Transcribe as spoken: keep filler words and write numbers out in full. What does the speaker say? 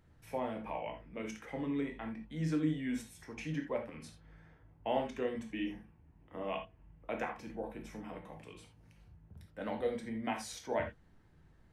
firepower, most commonly and easily used strategic weapons, aren't going to be uh, adapted rockets from helicopters. They're not going to be mass strike